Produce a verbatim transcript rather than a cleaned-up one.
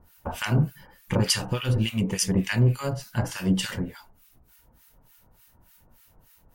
Hunt rechazó los límites británicos hasta dicho río.